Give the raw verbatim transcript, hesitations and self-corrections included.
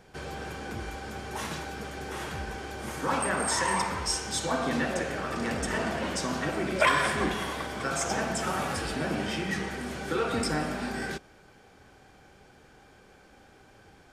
Right now at Sainsbury's, swipe your Nectar card and get ten pence on every litre of food. That's ten times as many as usual. Fill up your tank.